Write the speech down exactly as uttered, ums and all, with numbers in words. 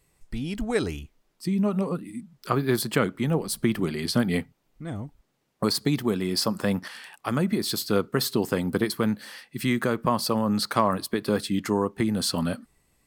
Speed Willie. Do you not know? I mean, there's a joke. But you know what Speed Willie is, don't you? No. Well, Speed Willie is something, uh, maybe it's just a Bristol thing, but it's when, if you go past someone's car and it's a bit dirty, you draw a penis on it.